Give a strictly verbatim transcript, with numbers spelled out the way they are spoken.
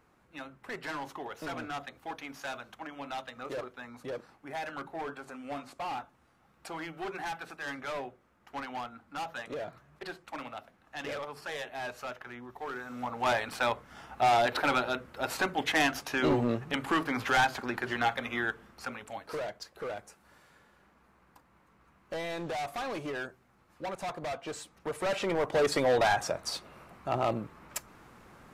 you know, pretty general scores, seven nothing, fourteen seven, twenty-one nothing, those yep. sort of things. Yep. We had him record just in one spot, so he wouldn't have to sit there and go twenty-one nothing. Yeah. It's just twenty-one nothing. And yep. he'll say it as such because he recorded it in one way. And so uh, it's kind of a, a, a simple chance to mm-hmm. improve things drastically because you're not going to hear so many points. Correct, correct. And uh, finally here, I want to talk about just refreshing and replacing old assets. Um,